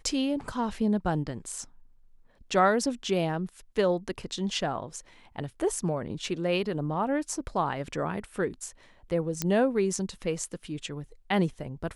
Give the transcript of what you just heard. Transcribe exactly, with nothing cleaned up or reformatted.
tea and coffee in abundance. Jars of jam filled the kitchen shelves, and if this morning she laid in a moderate supply of dried fruits, there was no reason to face the future with anything but